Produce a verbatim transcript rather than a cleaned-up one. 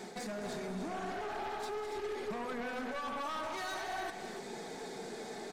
相信我，超越过谎言。